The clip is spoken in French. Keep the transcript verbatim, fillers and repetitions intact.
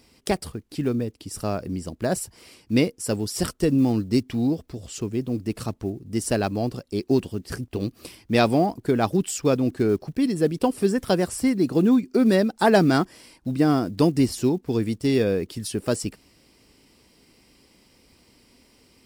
quatre kilomètres qui sera mise en place, mais ça vaut certainement le détour pour sauver donc des crapauds, des salamandres et autres tritons. Mais avant que la route soit donc coupée, les habitants faisaient traverser les grenouilles eux-mêmes à la main ou bien dans des seaux pour éviter qu'ils se fassent écraser.